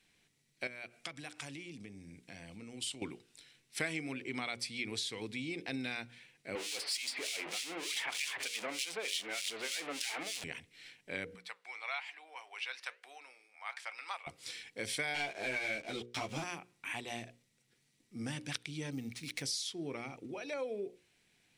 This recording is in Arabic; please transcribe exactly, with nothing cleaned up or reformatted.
قبل قليل من من وصوله. فهموا الإماراتيين والسعوديين أن والسيسي أيضا حقيقة نظام الجزائر الجزائر أيضا دعموه، يعني تبون راح له وهو جل تبون وأكثر من مرة. فالقضاء على ما بقي من تلك الصورة ولو